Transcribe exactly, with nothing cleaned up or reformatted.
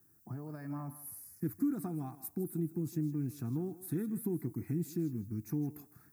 おはようございます。福浦さんはスポーツ日本新聞社の西部総局編集部部長と